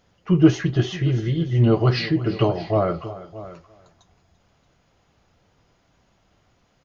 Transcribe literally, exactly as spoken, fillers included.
tout de suite suivie d'une rechute d'horreur.